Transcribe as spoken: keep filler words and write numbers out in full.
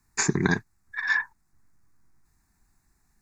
ですよね。